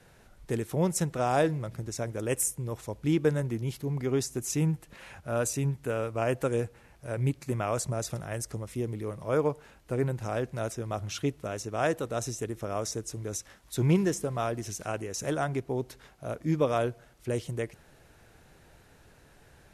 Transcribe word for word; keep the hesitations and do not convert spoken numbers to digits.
Telefonzentralen, man könnte sagen der letzten noch verbliebenen, die nicht umgerüstet sind, äh, sind äh, weitere äh, Mittel im Ausmaß von eins Komma vier Millionen Euro darin enthalten. Also wir machen schrittweise weiter. Das ist ja die Voraussetzung, dass zumindest einmal dieses A D S L-Angebot äh, überall flächendeckend